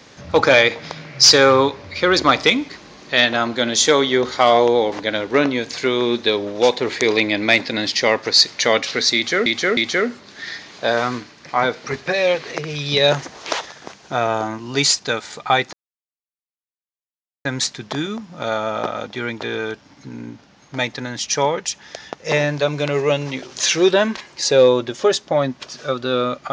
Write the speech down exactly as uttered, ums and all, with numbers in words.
Okay, so here is my thing, and I'm going to show you how, or I'm going to run you through the water filling and maintenance charge, charge procedure. Um, I've prepared a uh, uh, list of items to do uh, during the maintenance charge, and I'm going to run you through them. So the first point of the